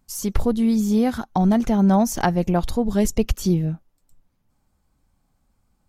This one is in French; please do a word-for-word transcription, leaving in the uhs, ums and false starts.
s'y produisirent en alternance avec leurs troupes respectives.